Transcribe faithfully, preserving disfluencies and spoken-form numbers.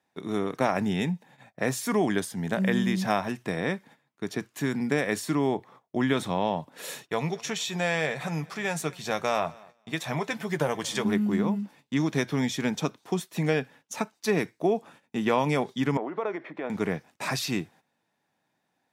Z가 아닌 S로 올렸습니다. 음. 엘리자 할 때 그 Z인데 S로 올려서 영국 출신의 한 프리랜서 기자가 이게 잘못된 표기다라고 지적을 했고요. 음. 이후 대통령실은 첫 포스팅을 삭제했고 영의 이름을 올바르게 표기한 글에 다시